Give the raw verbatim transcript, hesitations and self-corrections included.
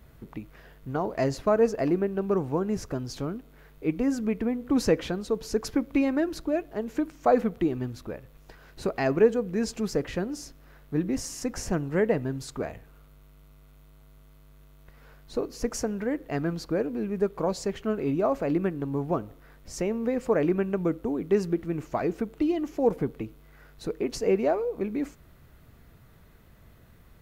fifty. Now as far as element number one is concerned, it is between two sections of six hundred fifty millimeters square and five hundred fifty millimeters square. So average of these two sections will be six hundred millimeters square. So six hundred millimeters square will be the cross sectional area of element number one. Same way for element number two, it is between five hundred fifty and four hundred fifty. So its area will be